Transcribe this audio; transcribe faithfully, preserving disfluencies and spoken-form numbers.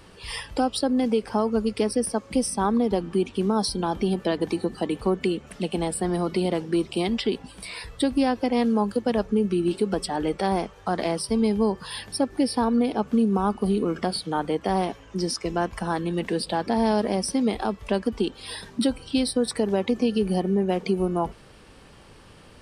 तो आप सब ने देखा होगा कि कैसे सबके सामने रघुबीर की माँ सुनाती हैं प्रगति को खरी खोटी, लेकिन ऐसे में होती है रघुबीर की एंट्री, जो कि आकर ऐन मौके पर अपनी बीवी को बचा लेता है और ऐसे में वो सबके सामने अपनी माँ को ही उल्टा सुना देता है, जिसके बाद कहानी में ट्विस्ट आता है। और ऐसे में अब प्रगति, जो कि ये सोच कर बैठी थी कि घर में बैठी वो नौकर